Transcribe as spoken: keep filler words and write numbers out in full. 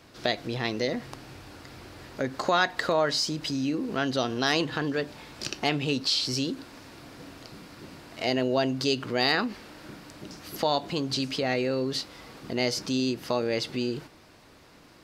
back behind there. A quad-core C P U, runs on nine hundred M H Z, and a one gig RAM, four pin G P I Os, an S D, four U S B,